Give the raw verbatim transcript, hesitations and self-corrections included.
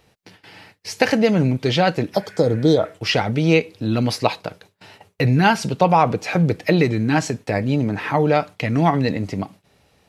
استخدم المنتجات الأكثر بيع وشعبية لمصلحتك. الناس بطبعها بتحب تقلد الناس التانيين من حولها كنوع من الانتماء.